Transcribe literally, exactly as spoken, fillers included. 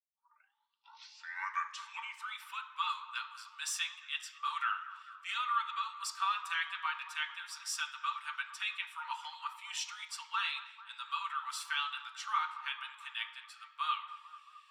A twenty-three foot boat that was missing its motor. The owner of the boat was contacted by detectives and said the boat had been taken from a home a few streets away, and the motor was found in the truck had been connected to the boat.